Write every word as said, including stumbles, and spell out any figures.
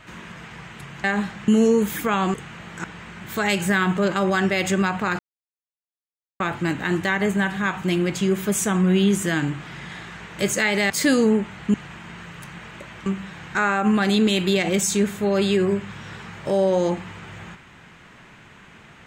uh, move from, uh, for example, a one-bedroom apartment, and that is not happening with you for some reason. It's either two, uh, money may be an issue for you, or